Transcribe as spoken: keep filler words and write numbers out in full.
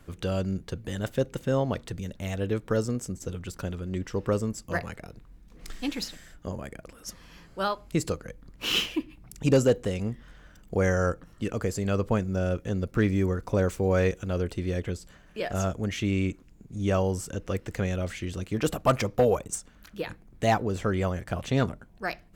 have done to benefit the film, like to be an additive presence instead of just kind of a neutral presence. Oh, right. my God. Interesting. Oh, my God, Liz. Well, he's still great. He does that thing where, okay, so you know the point in the in the preview where Claire Foy, another T V actress, yes. uh, when she yells at like the command officer, she's like, "You're just a bunch of boys." Yeah. That was her yelling at Kyle Chandler. Right.